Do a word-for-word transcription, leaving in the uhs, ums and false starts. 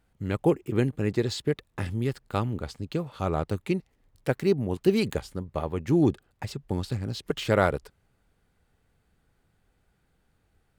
مےٚ کوٚر ایونٹ منیجرس پیٹھ اہمیت کم گژھنہٕ کیو حالاتو کِنۍ تقریب ملتوی گژھنہٕ باوجود اسہ پونٛسہٕ ہینس پیٹھ شرارتھ۔